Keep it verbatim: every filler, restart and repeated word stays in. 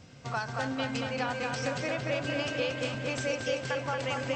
काकन में बीती रात एक से फिर प्रेमी ने एक एक से एक तरफा प्रेम